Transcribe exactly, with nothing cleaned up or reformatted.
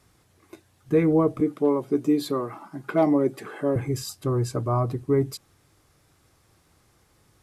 They were people of the desert, and clamored to hear his stories about the great